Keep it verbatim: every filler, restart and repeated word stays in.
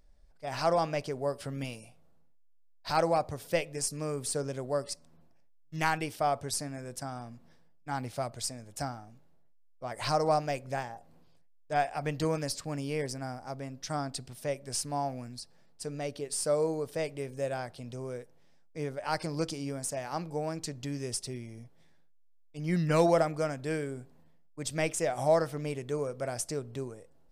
Okay, how do I make it work for me? How do I perfect this move so that it works ninety-five percent of the time, ninety-five percent of the time? Like, how do I make that? That I've been doing this twenty years, and I, I've been trying to perfect the small ones to make it so effective that I can do it. If I can look at you and say, I'm going to do this to you, and you know what I'm going to do, which makes it harder for me to do it, but I still do it.